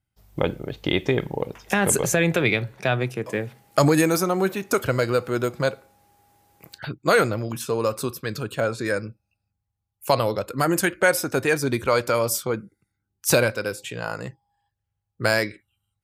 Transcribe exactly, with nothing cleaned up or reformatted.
Vagy, vagy két év volt? Hát kb. Szerintem igen, kb. két év. Amúgy én ezen amúgy így tökre meglepődök, mert nagyon nem úgy szól a cucc, mint hogyha ez ilyen fanolgat. Mármint, hogy persze, tehát érződik rajta az, hogy szereted ezt csinálni. Meg